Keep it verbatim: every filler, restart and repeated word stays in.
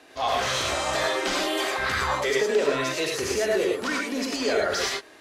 Este viernes especial de Britney Spears.